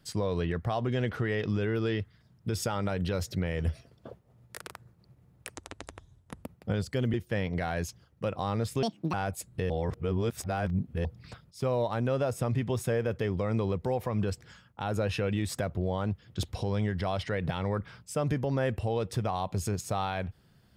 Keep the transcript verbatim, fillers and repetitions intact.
slowly. You're probably going to create literally the sound I just made. And it's going to be faint, guys. But honestly, that's it. So I know that some people say that they learn the lip roll from just, as I showed you, step one, just pulling your jaw straight downward. Some people may pull it to the opposite side.